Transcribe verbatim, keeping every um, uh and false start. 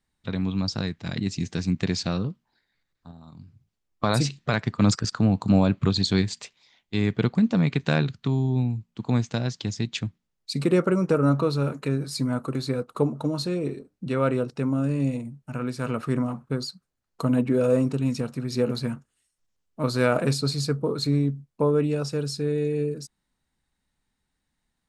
Hablaremos más a detalle si estás interesado, ah, para, Sí, así- para que conozcas cómo, cómo va el proceso este. Eh, pero cuéntame, ¿qué tal? ¿Tú, tú cómo estás? ¿Qué has hecho? sí quería preguntar una cosa que sí me da curiosidad. ¿Cómo, cómo se llevaría el tema de realizar la firma, pues, con ayuda de inteligencia artificial? O sea, o sea, esto sí se po- sí podría hacerse